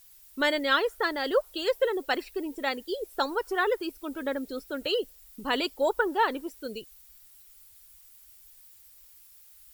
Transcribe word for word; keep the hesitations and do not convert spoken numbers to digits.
మన న్యాయస్థానాలు కేసులను పరిష్కరించడానికి సంవత్సరాలు తీసుకుంటుండడం చూస్తుంటే భలే కోపంగా అనిపిస్తుంది.